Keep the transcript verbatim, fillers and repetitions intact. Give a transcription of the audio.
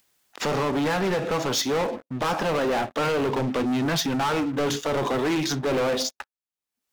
Ferroviari de professió, va treballar per a la Companyia Nacional dels Ferrocarrils de l'Oest.